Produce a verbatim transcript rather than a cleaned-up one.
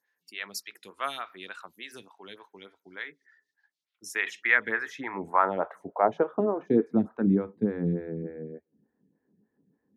תהיה מספיק טובה ויהיה לך ויזה וכולי וכולי וכולי. זה השפיע באיזושהי מובן על התפוקה שלך, או שהצלחת להיות...